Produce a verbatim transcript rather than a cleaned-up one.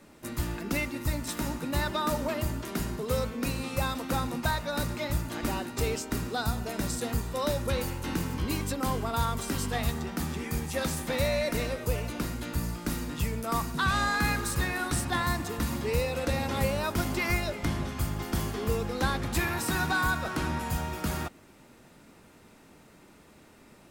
And did you think school could never win? Well, look me, I'm coming back again. I got a taste of love in a simple way. You need to know when I'm still standing. You just fade away. You know I'm still standing, better than I ever did. Looking like a true survivor.